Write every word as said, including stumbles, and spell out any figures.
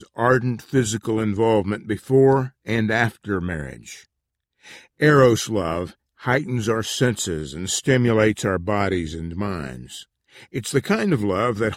ardent physical involvement before and after marriage. Eros love heightens our senses and stimulates our bodies and minds. It's the kind of love that